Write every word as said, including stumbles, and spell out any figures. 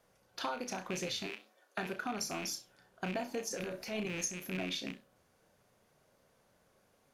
target acquisition, and reconnaissance are methods of obtaining this information.